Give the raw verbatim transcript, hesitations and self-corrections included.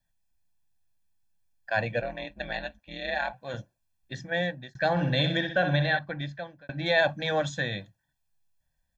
कारीगरों ने इतने मेहनत की है, आपको इसमें डिस्काउंट नहीं मिलता, मैंने आपको डिस्काउंट कर दिया है अपनी ओर से।